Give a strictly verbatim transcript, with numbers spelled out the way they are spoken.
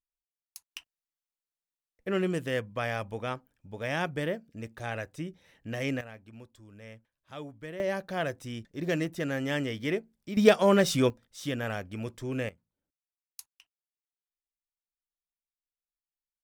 Ĩno nĩ mĩthemba ya mboga. Mboga ya mbere nĩ karati na ĩna rangi mũtune. Hau mbere ya karati ĩriganĩtie na nyanya igĩrĩ iria onacio ciĩna rangi mũtune.